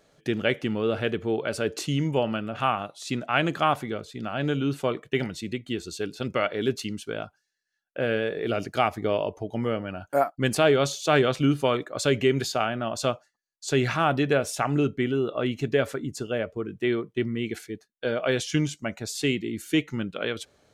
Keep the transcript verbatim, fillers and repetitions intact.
den rigtige måde at have det på. Altså et team, hvor man har sine egne grafikere, sine egne lydfolk, det kan man sige, det giver sig selv. Sådan bør alle teams være. Øh, eller grafikere og programmører, mener. Ja. Men så er, I også, så er I også lydfolk, og så er I game designer, og så, så I har det der samlede billede, og I kan derfor iterere på det. Det er jo det er mega fedt. Øh, og jeg synes, man kan se det i Figment, og jeg